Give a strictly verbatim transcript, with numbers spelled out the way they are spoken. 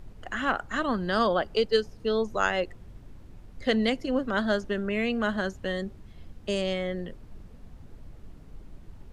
I I don't know, like, it just feels like connecting with my husband, marrying my husband, and